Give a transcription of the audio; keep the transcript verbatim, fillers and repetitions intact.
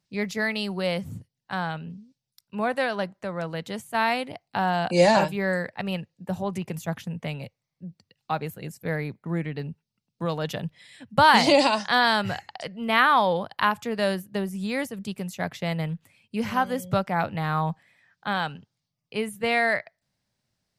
your journey with um, more the like the religious side uh, yeah. of your, I mean, the whole deconstruction thing, it obviously is very rooted in religion. But yeah. um, now after those those years of deconstruction and you have mm. this book out now, um, is there